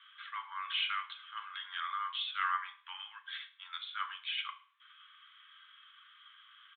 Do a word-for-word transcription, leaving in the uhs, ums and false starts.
Floral shirt handling a large ceramic bowl in a ceramic shop.